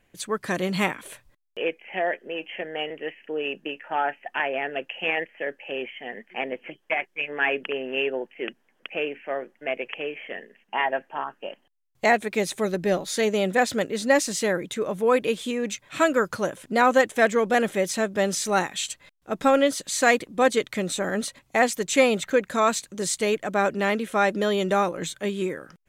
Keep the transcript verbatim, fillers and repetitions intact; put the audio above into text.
were cut in half. It's hurt me tremendously because I am a cancer patient, and it's affecting my being able to pay for medications out of pocket. Advocates for the bill say the investment is necessary to avoid a huge hunger cliff now that federal benefits have been slashed. Opponents cite budget concerns, as the change could cost the state about ninety-five million dollars a year.